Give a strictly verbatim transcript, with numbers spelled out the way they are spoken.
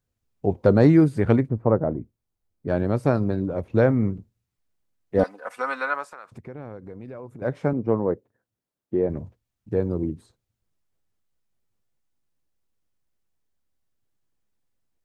وبتميز يخليك تتفرج عليه. يعني مثلا من الافلام، يعني الافلام اللي انا مثلا افتكرها جميله قوي في الاكشن جون ويك. كيانو كيانو ريفز.